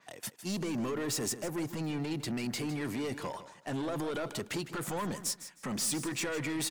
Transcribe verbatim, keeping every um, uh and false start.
eBay Motors has everything you need to maintain your vehicle and level it up to peak performance, from superchargers